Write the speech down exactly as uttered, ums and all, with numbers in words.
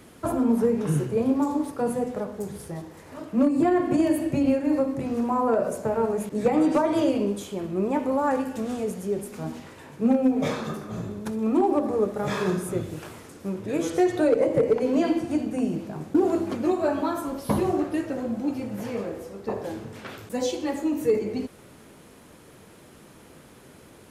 По-разному зависит. Я не могу сказать про курсы. Но я без перерыва принимала, старалась. Я не болею ничем. У меня была аритмия с детства. Ну, много было проблем с этой. Вот. Я считаю, что это элемент еды. Там. Ну вот кедровое масло все вот это вот будет делать. Вот это. Защитная функция эпителия.